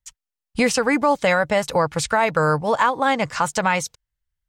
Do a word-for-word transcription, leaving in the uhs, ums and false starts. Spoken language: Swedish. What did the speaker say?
Your Cerebral therapist or prescriber will outline a customized